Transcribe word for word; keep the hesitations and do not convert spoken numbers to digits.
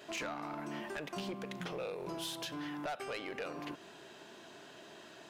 jar and keep it closed. That way you don't